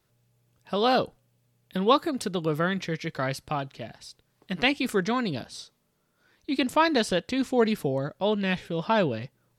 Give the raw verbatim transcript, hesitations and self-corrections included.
Hello, and welcome to the Laverne Church of Christ podcast, and thank you for joining us. You can find us at two forty-four Old Nashville Highway,